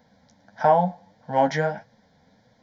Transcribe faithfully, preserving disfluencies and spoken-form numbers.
Hal, Roger,